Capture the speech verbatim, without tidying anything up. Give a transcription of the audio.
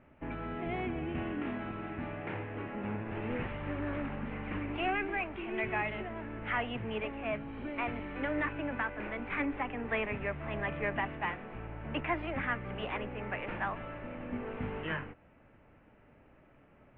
Do you remember in kindergarten how you'd meet a kid and know nothing about them, then ten seconds later you were playing like you were best friends? Because you didn't have to be anything but yourself. Yeah.